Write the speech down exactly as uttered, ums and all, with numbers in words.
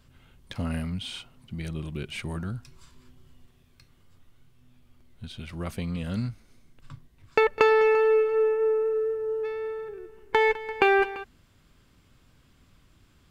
times to be a little bit shorter. This is roughing in.